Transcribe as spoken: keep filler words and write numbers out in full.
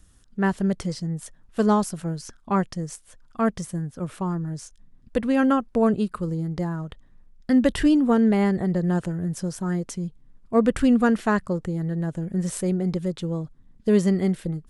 mathematicians, philosophers, artists, artisans, or farmers, but we are not born equally endowed. And between one man and another in society, or between one faculty and another in the same individual, there is an infinite